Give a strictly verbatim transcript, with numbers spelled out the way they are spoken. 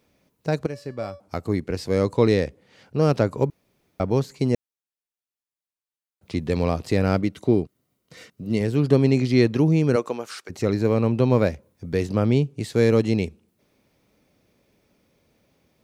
Tak pre seba, ako i pre svoje okolie. No a tak obetová boskyne či demolácia nábytku. Dnes už Dominik žije druhým rokom v špecializovanom domove, bez mamy i svojej rodiny.